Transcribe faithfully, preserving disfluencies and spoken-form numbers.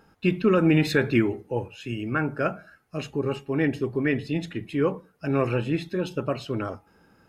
Títol administratiu o, si hi manca, els corresponents documents d'inscripció en els registres de personal.